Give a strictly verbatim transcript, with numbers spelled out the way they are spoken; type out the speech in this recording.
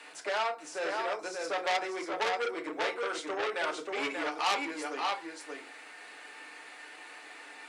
Scout and says, you know, this is somebody we can work with, we can make her story. Now, the media, obviously, obviously,